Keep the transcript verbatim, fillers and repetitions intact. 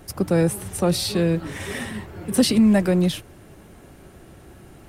To jest coś, coś innego niż